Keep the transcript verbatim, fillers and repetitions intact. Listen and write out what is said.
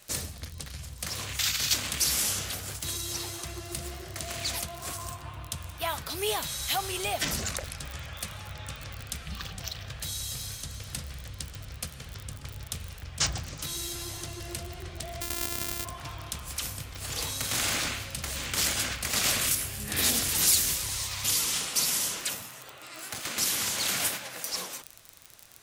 Yeah, come here. Help me lift.